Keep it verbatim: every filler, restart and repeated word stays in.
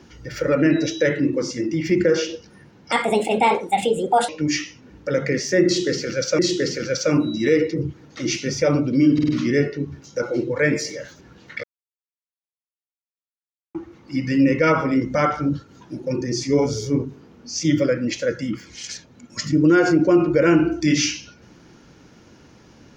de ferramentas técnico-científicas aptas a enfrentar desafios impostos pela crescente especialização, especialização do direito, em especial no domínio do direito da concorrência, e de inegável impacto no contencioso civil administrativo. Os tribunais, enquanto garantes